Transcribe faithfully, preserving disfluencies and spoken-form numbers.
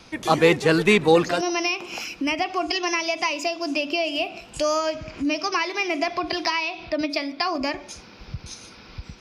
अबे जल्दी बोल कर। तो मैंने नेदर पोर्टल बना लिया था, ऐसा ही कुछ देखे होंगे। तो मेरे को मालूम है नेदर पोर्टल कहाँ है, तो मैं चलता हूँ उधर।